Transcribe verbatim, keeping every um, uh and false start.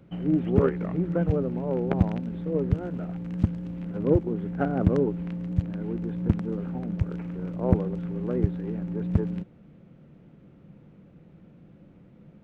He's worried. He's been with them all along, and so is Erna. The vote was a tie vote. Uh, we just didn't do our homework. Uh, all of us were lazy and just didn't